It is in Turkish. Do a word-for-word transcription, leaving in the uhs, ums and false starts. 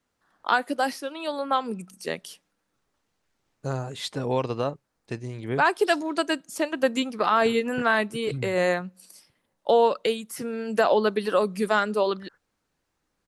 Arkadaşlarının yolundan mı gidecek? Ha, işte orada da dediğin gibi. Belki de burada de, senin de dediğin gibi ailenin verdiği e, o eğitimde olabilir, o güvende olabilir.